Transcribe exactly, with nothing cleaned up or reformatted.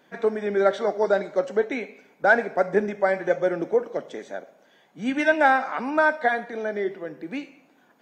తొమ్మిది ఎనిమిది లక్షలు ఒక్కో దానికి ఖర్చు పెట్టి దానికి పద్దెనిమిది పాయింట్ డెబ్బై రెండు కోట్లు ఖర్చు చేశారు. ఈ విధంగా అన్నా క్యాంటీన్లు అనేటువంటివి